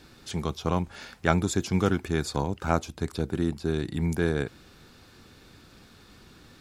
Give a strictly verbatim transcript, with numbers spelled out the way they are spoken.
진 것처럼 양도세 중과를 피해서 다주택자들이 이제 임대